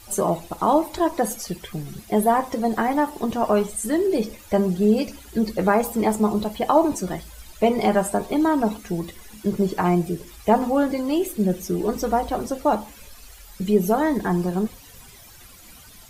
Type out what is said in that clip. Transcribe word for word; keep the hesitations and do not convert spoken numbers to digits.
dazu auch beauftragt, das zu tun. Er sagte, wenn einer unter euch sündigt, dann geht und weist ihn erstmal unter vier Augen zurecht. Wenn er das dann immer noch tut und nicht einsieht, dann hole den Nächsten dazu und so weiter und so fort. Wir sollen anderen